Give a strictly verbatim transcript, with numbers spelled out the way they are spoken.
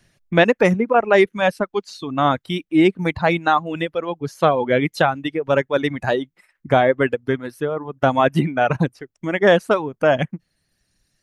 मैंने पहली बार लाइफ में ऐसा कुछ सुना कि एक मिठाई ना होने पर वो गुस्सा हो गया कि चांदी के बरक वाली मिठाई गायब है डब्बे में से और वो दामाद जी नाराज हो। मैंने कहा ऐसा होता है।